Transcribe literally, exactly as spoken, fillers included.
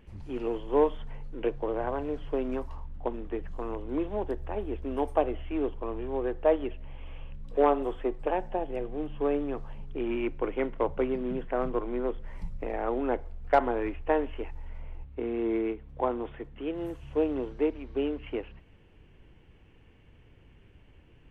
y los dos recordaban el sueño con, de, con los mismos detalles, no parecidos, con los mismos detalles. Cuando se trata de algún sueño, y por ejemplo, papá y el niño estaban dormidos eh, a una cama de distancia, eh, cuando se tienen sueños de vivencias